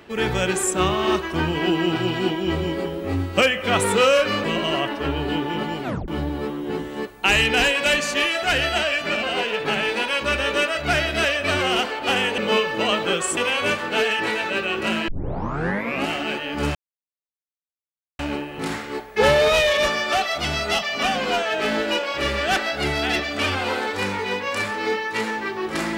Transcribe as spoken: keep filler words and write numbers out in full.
Reversato, ai caçando ai nei dai shi dai dai dai ai na na na na dai dai na ai mo voda sira dai dai dai